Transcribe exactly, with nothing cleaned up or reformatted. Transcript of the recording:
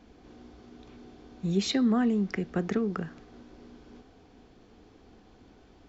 еще маленькой подруга